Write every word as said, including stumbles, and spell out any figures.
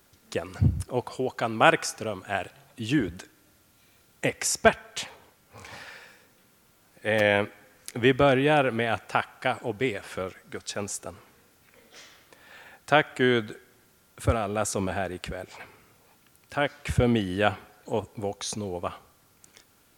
Och Håkan Markström är ljudexpert. Eh, vi börjar med att tacka och be för gudstjänsten. Tack Gud för alla som är här ikväll. Tack för Mia och Vox Nova.